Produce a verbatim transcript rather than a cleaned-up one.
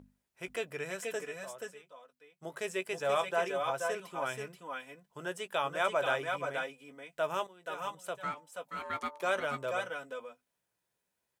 हिक गृहस्थ गृहस्थ जे तौर ते मूंखे जेके जवाबदारियूं हासिल थियूं आहिनि हुन जी कामयाब अदायगी में तव्हां तव्हां सफ़र कर रहंदव।